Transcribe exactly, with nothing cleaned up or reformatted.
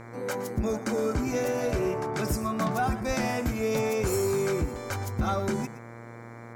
Mokorie, but some of my baby.